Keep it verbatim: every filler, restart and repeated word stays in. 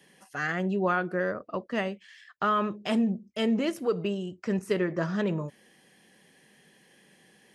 Fine you are, girl. Okay. Um, and and this would be considered the honeymoon.